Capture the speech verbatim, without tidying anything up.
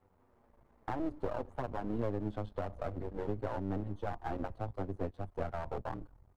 Eines der Opfer war niederländischer Staatsangehöriger und Manager einer Tochtergesellschaft der Rabobank.